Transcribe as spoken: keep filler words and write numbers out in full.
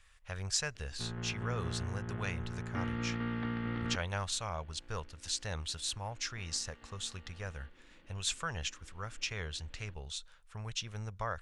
Having said this, she rose and led the way into the cottage, which I now saw was built of the stems of small trees set closely together, and was furnished with rough chairs and tables from which even the bark